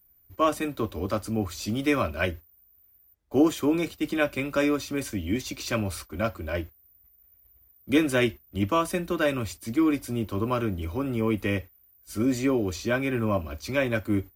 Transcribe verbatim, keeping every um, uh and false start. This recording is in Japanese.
じゅっパーセント 到達も不思議ではない。こう衝撃的な見解を示す有識者も少なくない。現在 にパーセント 台の失業率にとどまる日本において、数字を押し上げるのは間違いなく